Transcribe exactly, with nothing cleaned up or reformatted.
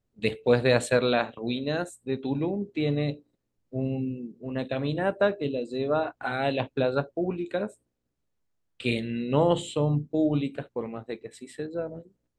Después de hacer las ruinas de Tulum, tiene un- una caminata que la lleva a las playas públicas, que no son públicas por más de que así se llaman,